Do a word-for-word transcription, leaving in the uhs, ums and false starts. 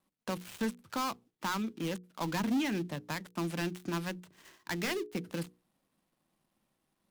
to wszystko tam jest ogarnięte, tak? Są wręcz nawet agencje, które